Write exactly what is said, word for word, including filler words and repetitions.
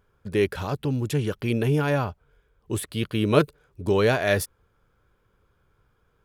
دیکھا تو مجھے یقین نہیں آیا۔ اس کی قیمت گویا ایسی